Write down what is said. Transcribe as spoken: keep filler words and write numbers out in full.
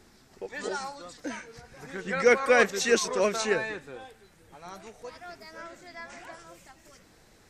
Фига кайф чешет вообще. Она уходит.